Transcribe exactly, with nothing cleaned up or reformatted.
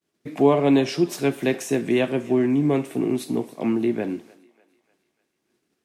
Geborene Schutzreflexe wäre wohl niemand von uns noch am Leben.